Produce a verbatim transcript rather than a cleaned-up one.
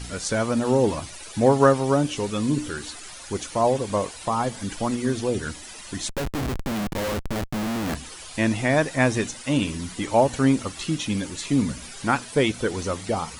a Savonarola, more reverential than Luther's, which followed about five and twenty years later, respected the king of all earth and man, and had as its aim the altering of teaching that was human, not faith that was of God.